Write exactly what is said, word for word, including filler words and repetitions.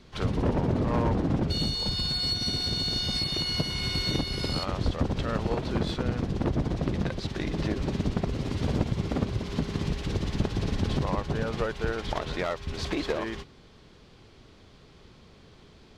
Uh, start the turn a little too soon. Get that speed too. Some R P Ms right there. Watch the, R the speed, speed though.